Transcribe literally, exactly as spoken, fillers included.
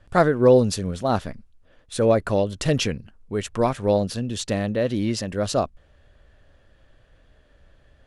Private Rollinson was laughing, so I called attention, which brought Rollinson to stand at ease and dress up.